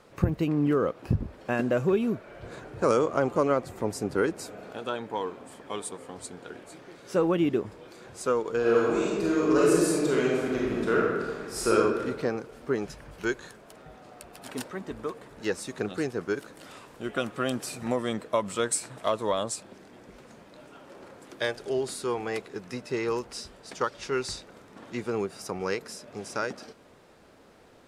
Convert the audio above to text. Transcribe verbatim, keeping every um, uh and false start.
Printing Europe. And uh, who are you? Hello, I'm Konrad from Sinterit. And I'm Paul, also from Sinterit. So what do you do? So uh, we do laser sintering three D printer. So you can print book. You can print a book? Yes, you can yes. print a book. You can print moving objects at once. And also make a detailed structures, even with some legs inside.